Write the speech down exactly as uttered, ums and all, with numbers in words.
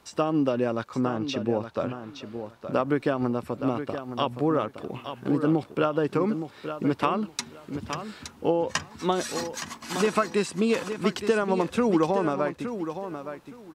Standard i alla Comanche-båtar. Där brukar jag använda för att mäta abborrar på. En liten måttbräda i tum, i metall. Och man, det är faktiskt mer viktigare än vad man tror att ha de här verktygen.